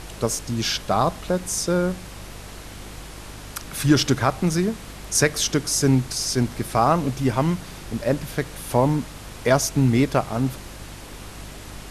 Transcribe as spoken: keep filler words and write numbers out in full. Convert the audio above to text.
dass die Startplätze, vier Stück hatten sie, sechs Stück sind, sind gefahren und die haben im Endeffekt vom ersten Meter an